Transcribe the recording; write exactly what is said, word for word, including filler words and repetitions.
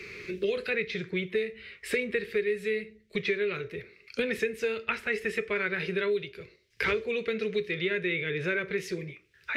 în oricare circuite să interfereze cu celelalte. În esență, asta este separarea hidraulică. Calculul pentru butelia de egalizare a presiunii.